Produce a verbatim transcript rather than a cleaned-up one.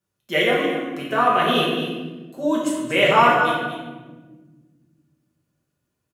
त्ययं पितामही कूच् बेहार्